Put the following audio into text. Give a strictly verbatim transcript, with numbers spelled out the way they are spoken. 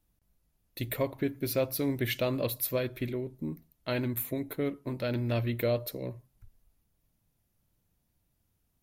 Die Cockpitbesatzung bestand aus zwei Piloten, einem Funker und einem Navigator.